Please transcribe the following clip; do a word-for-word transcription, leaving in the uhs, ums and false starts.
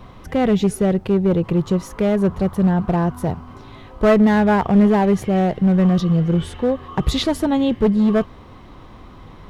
režisérky Věry Kryčevské Zatracená práce. Pojednává o nezávislé novinařině v Rusku a přišla se na něj podívat